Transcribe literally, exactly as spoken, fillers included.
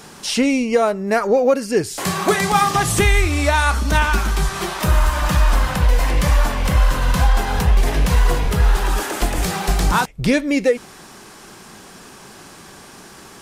Shia now. What, what is this? We want Mashiach now. Give me the